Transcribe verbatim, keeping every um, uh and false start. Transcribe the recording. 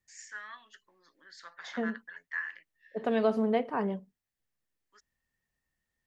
de como eu sou apaixonada pela Itália. Eu também gosto muito da Itália.